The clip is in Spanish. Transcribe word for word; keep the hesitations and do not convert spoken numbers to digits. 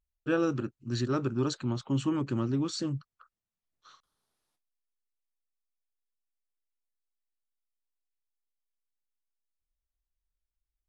las ver- decir las verduras que más consume o que más le gusten.